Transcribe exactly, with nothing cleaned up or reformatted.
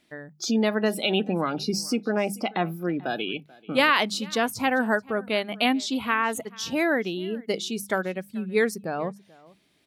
She never does anything wrong. She's super nice to everybody. Yeah, and she just had her heart broken, and she has a charity that she started a few years ago